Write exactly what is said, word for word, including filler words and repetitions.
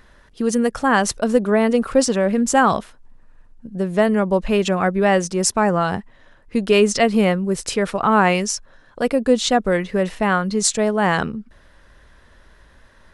He was in the clasp of the Grand Inquisitor himself, the venerable Pedro Arbuez de Espila, who gazed at him with tearful eyes, like a good shepherd who had found his stray lamb.